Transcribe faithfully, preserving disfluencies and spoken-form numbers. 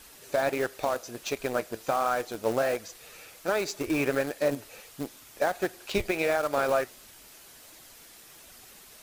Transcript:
fattier parts of the chicken, like the thighs or the legs. And I used to eat them, and, and after keeping it out of my life